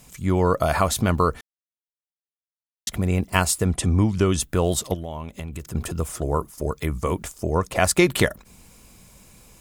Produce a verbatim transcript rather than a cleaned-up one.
you're a House member committee and ask them to move those bills along and get them to the floor for a vote for Cascade Care.